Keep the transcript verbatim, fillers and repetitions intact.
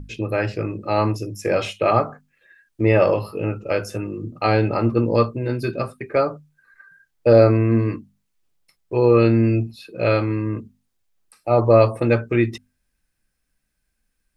zwischen Reich und Arm sind sehr stark, mehr auch äh, als in allen anderen Orten in Südafrika. Ähm, und ähm, aber von der Politik